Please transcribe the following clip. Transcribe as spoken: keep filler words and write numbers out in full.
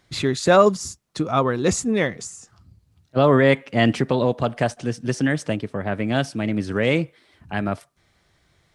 yourselves to our listeners. Hello, Rick and Triple O podcast li- listeners. Thank you for having us. My name is Ray. I'm a